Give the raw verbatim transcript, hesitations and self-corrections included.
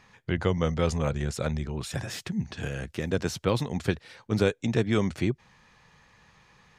Willkommen beim Börsenradio, hier ist Andi Groß. Ja, das stimmt. Äh, geändertes Börsenumfeld. Unser Interview im Februar